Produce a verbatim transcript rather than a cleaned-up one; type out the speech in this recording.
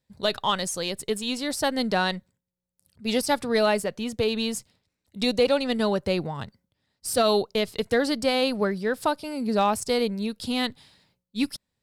Like, honestly, it's it's easier said than done. But you just have to realize that these babies, dude, they don't even know what they want. So if if there's a day where you're fucking exhausted and you can't, you